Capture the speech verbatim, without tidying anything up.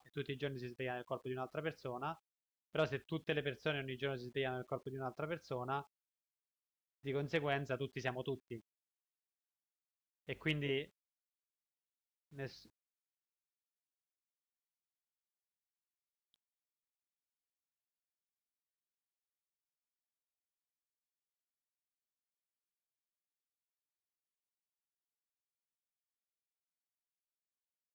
e tutti i giorni si sveglia nel corpo di un'altra persona, però se tutte le persone ogni giorno si svegliano nel corpo di un'altra persona, di conseguenza tutti siamo tutti. E quindi ness-